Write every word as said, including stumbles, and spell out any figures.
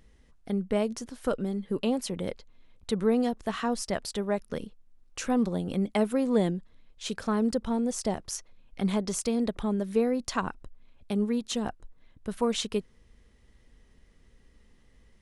and begged the footman who answered it to bring up the house steps directly. Trembling in every limb, she climbed upon the steps and had to stand upon the very top and reach up before she could